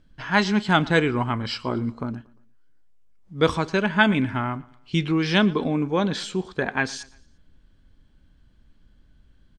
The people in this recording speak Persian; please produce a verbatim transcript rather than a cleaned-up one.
حجم کمتری رو هم اشغال میکنه. به خاطر همین هم هیدروژن به عنوان سوخت اصلی